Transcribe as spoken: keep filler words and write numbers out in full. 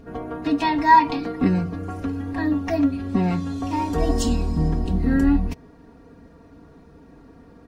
Peter Garden. Hmm. Pumpkin. Hmm. Cabbage. Hmm.